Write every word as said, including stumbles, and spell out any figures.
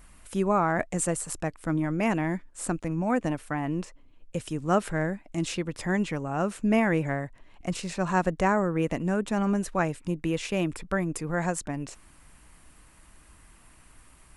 If you are, as I suspect from your manner, something more than a friend, if you love her, and she returns your love, marry her, and she shall have a dowry that no gentleman's wife need be ashamed to bring to her husband.